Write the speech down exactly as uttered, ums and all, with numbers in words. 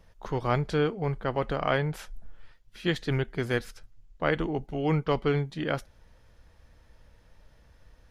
Courante und Gavotte eins vierstimmig gesetzt, beide Oboen doppeln die erste